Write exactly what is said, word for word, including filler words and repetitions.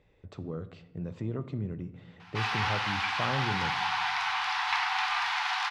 to work in the theater community. This can help you find your niche.